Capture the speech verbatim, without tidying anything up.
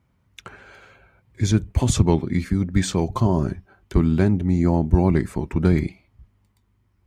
Is it possible, if you'd be so kind, to lend me your brolly for today?